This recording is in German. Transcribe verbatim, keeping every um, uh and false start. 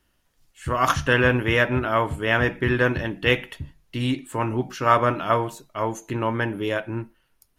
Schwachstellen werden auf Wärmebildern entdeckt, die von Hubschraubern aus aufgenommen werden.